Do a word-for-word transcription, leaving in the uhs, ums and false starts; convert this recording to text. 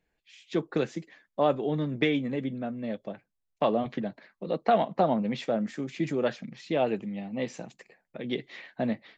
Çok klasik. Abi onun beynine bilmem ne yapar falan filan. O da tamam tamam demiş, vermiş. Hiç uğraşmamış. Ya dedim ya neyse artık. Hani